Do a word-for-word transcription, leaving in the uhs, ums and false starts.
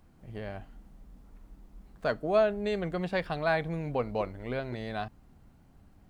เฮียแต่กูว่านี่มันก็ไม่ใช่ครั้งแรกที่มึงบ่นๆถึงเรื่องนี้นะ